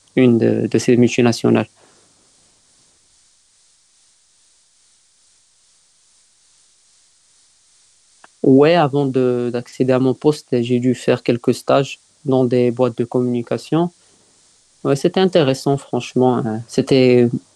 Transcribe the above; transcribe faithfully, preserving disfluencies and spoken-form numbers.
une de, de ces multinationales. Ouais, avant de, d'accéder à mon poste, j'ai dû faire quelques stages dans des boîtes de communication. Ouais, c'était intéressant, franchement. C'était